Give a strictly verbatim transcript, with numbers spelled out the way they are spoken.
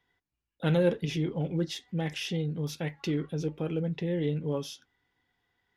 Another issue on which McShane was active as a parliamentarian was